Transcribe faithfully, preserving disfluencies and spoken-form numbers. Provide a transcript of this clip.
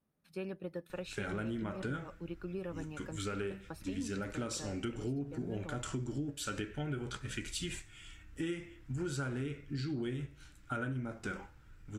В faire l'animateur, vous allez diviser la classe en deux groupes ou en quatre groupes, ça dépend de votre effectif, et vous allez jouer à l'animateur. Vous